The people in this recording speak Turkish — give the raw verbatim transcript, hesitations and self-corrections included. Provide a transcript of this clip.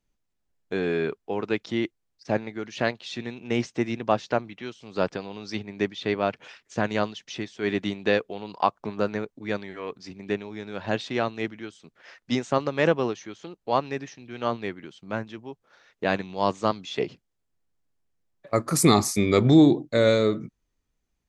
Ee, oradaki seninle görüşen kişinin ne istediğini baştan biliyorsun zaten. Onun zihninde bir şey var. Sen yanlış bir şey söylediğinde onun aklında ne uyanıyor, zihninde ne uyanıyor, her şeyi anlayabiliyorsun. Bir insanla merhabalaşıyorsun, o an ne düşündüğünü anlayabiliyorsun. Bence bu yani muazzam bir şey. Haklısın aslında. Bu e,